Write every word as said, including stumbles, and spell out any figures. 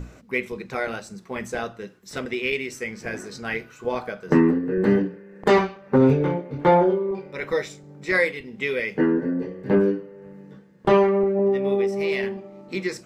Grateful Guitar Lessons points out that some of the eighties things has this nice walk up. This. But of course, Jerry didn't do a and then move his hand. He just